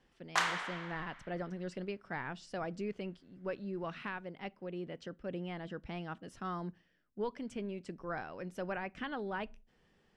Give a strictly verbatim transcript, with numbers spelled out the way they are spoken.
with saying that, but I don't think there's going to be a crash. So I do think what you will have in equity that you're putting in as you're paying off this home will continue to grow. And so what I kind of like